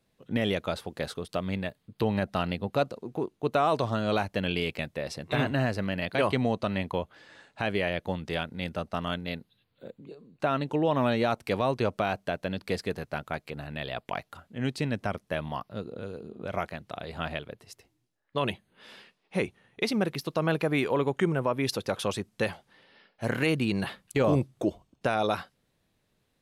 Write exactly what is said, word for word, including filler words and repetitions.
neljä kasvukeskusta, minne tungetaan, niin kuin, kun tämä Aaltohan on jo lähtenyt liikenteeseen. Tähän, mm. näinhän se menee. Kaikki Joo. muut on niin kuin häviäjäkuntia, niin, tota noin, niin tämä on niin kuin luonnollinen jatke. Valtio päättää, että nyt keskitetään kaikki näihin neljään paikkaan. Ja nyt sinne tarvitsee ma- rakentaa ihan helvetisti. Noniin. Hei, esimerkiksi tota, meillä kävi, oliko kymmenen vai viisitoista jaksoa sitten Redin Joo. kunkku täällä